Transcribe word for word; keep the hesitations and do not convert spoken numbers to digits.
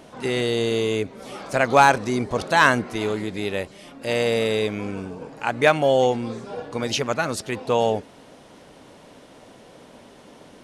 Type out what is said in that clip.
E traguardi importanti, voglio dire. E abbiamo, come diceva Tano, scritto